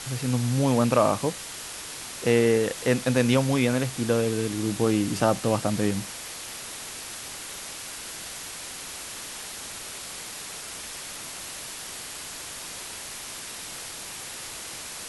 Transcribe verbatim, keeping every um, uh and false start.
está haciendo un muy buen trabajo. Eh, en- entendió muy bien el estilo del, del grupo y, y se adaptó bastante bien.